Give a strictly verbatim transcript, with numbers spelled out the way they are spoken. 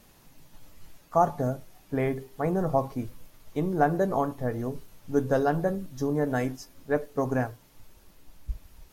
Carter played minor hockey in London, Ontario with the London Junior Knights rep program.